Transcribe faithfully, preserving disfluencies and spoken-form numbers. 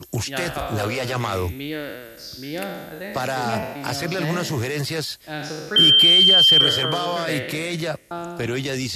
usted la había llamado para hacerle algunas sugerencias y que ella se reservaba y que ella, pero ella dice